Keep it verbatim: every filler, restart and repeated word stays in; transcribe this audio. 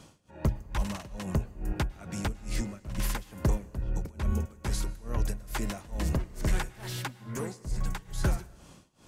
on my own. I be only human, I be flesh and bone. But when I'm up against the world, then I feel at home. Praise to the Most High.